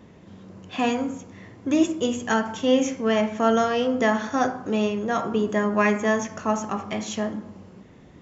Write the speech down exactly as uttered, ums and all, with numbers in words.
hence this is a case where following the herd may not be the wisest course of action